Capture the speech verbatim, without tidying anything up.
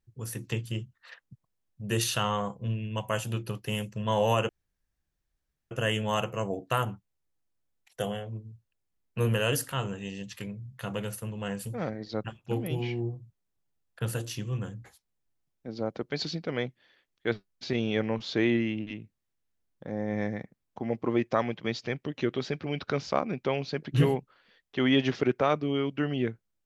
Você ter que deixar uma parte do teu tempo, uma hora para ir, uma hora para voltar. Então é um- nos melhores casos, né? Tem gente que acaba gastando mais, um Ah, é um exatamente. pouco cansativo, né? Exato. Eu penso assim também. Porque, assim, eu não sei é, como aproveitar muito bem esse tempo, porque eu tô sempre muito cansado, então sempre que eu, que eu ia de fretado, eu dormia.